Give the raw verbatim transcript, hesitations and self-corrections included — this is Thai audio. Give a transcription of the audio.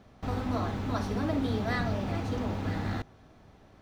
เออหมอหมอคิดว่ามันดีมากเลยนะที่หนูมา